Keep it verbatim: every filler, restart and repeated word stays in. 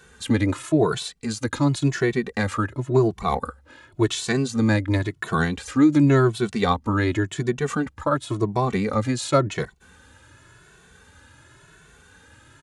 Transmitting force is the concentrated effort of willpower, which sends the magnetic current through the nerves of the operator to the different parts of the body of his subject.